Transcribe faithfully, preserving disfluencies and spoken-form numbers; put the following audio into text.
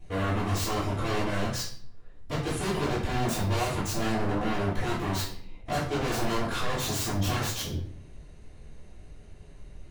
and in historical climax, but the frequent appearance of Moffat's name in the morning papers acted as an unconscious suggestion.